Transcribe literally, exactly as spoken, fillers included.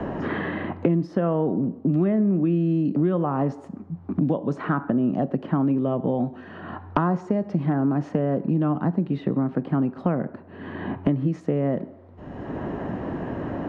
And so when we realized what was happening at the county level, I said to him, I said, you know, I think you should run for county clerk. And he said,